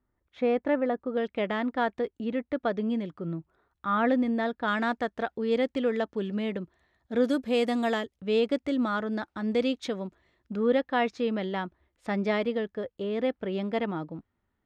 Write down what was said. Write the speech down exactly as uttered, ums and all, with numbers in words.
ക്ഷേത്രവിളക്കുകൾ കെടാൻ കാത്ത് ഇരുട്ട് പതുങ്ങിനിൽക്കുന്നു. ആളു നിന്നാൽ കാണാത്തത്ര ഉയരത്തിലുള്ള പുൽമേടും ഋതുഭേദങ്ങളാൽ വേഗത്തിൽ മാറുന്ന അന്തരീക്ഷവും ദൂരക്കാഴ്ചയുമെല്ലാം സഞ്ചാരികൾക്ക് ഏറെ പ്രിയങ്കരമാകും.